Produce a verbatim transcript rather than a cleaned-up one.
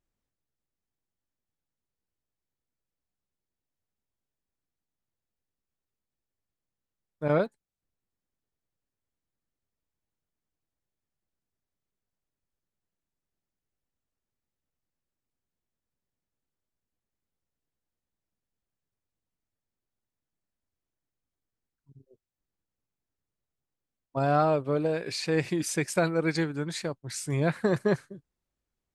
Evet. Bayağı böyle şey yüz seksen derece bir dönüş yapmışsın ya.